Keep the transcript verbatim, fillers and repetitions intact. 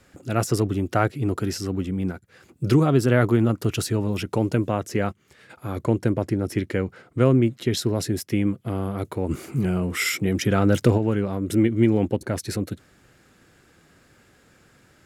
raz sa zobudím tak, inokedy sa zobudím inak. Druhá vec, reagujem na to, čo si hovoril, že kontemplácia a kontemplatívna cirkev. Veľmi tiež súhlasím s tým, ako ja už neviem, či Ráner to hovoril a v minulom podcaste som to